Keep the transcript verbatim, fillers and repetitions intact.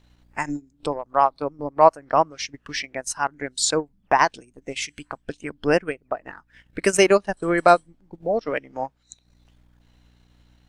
And Dolomrat, Dolomrat and Galmo should be pushing against Hardrim so badly that they should be completely obliterated by now, because they don't have to worry about Gummodo anymore.